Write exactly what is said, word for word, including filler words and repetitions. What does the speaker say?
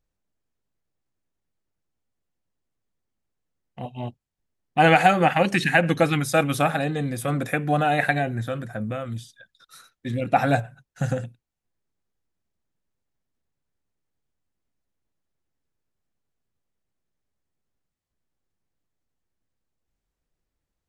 اه، انا بحاول ما حاولتش احب كاظم الساهر بصراحه، لان النسوان بتحبه، وانا اي حاجه النسوان بتحبها مش مش برتاح لها.